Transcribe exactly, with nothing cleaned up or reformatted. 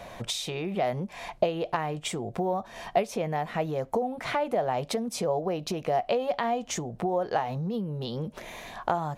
持人 A I 主播，而且呢，他也公开的来征求为这个 A I 主播来命名，啊、呃，